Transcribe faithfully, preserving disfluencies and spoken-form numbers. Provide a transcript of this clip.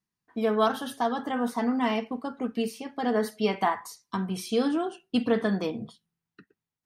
Llavors estava travessant una època propícia per a despietats, ambiciosos i pretendents.